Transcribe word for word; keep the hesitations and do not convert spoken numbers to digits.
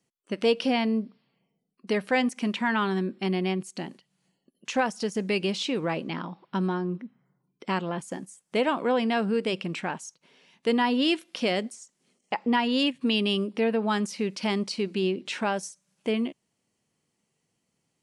that they can, their friends can turn on them in an instant. Trust is a big issue right now among adolescents. They don't really know who they can trust. The naive kids, naive meaning they're the ones who tend to be trust, they